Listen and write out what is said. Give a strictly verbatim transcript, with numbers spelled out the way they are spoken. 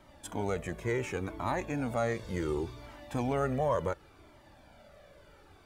school education, I invite you to learn more about